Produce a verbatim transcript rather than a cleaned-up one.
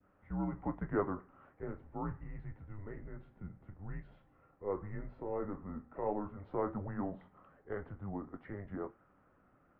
She really put together, and it's very easy to do maintenance, to, to grease uh, the inside of the collars, inside the wheels, and to do a, a change out.